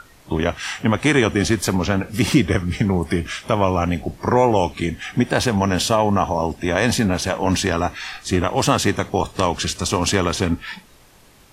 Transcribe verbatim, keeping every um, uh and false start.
Ja, ja mä kirjoitin sitten semmoisen viiden minuutin tavallaan niin kuin prologin, mitä semmoinen saunahaltija, ensinnä se on siellä, siinä osa siitä kohtauksesta, se on siellä sen